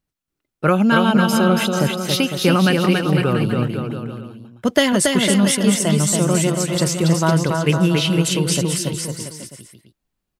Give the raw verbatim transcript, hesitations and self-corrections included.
Prohnala nosorožce tři kilometry údolí. Po téhle zkušenosti se nosorožec přestěhoval do klidnějšího sousedství.